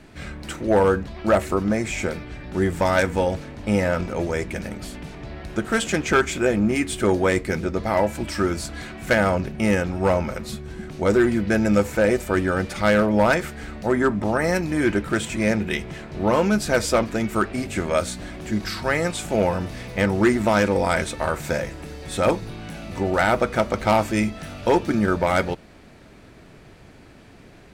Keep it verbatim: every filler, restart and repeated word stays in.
toward reformation, revival, and awakenings. The Christian church today needs to awaken to the powerful truths found in Romans. Whether you've been in the faith for your entire life or you're brand new to Christianity, Romans has something for each of us to transform and revitalize our faith. So, grab a cup of coffee, open your Bible,